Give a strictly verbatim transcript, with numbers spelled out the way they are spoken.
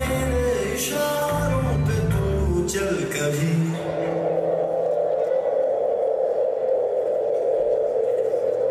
इशारों पे तू चल कभी,